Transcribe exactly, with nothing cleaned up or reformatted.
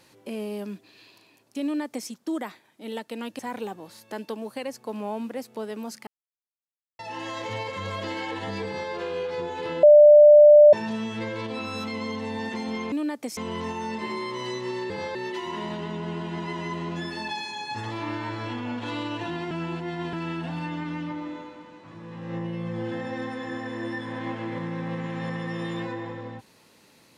eh, tiene una tesitura en la que no hay que usar la voz. Tanto mujeres como hombres podemos cantar. Tiene una tesitura.